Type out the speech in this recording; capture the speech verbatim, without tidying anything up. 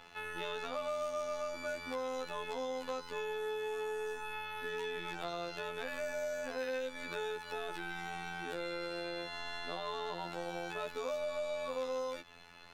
Viens avec moi dans mon bateau. Tu n'as jamais vu de ta vie dans mon bateau.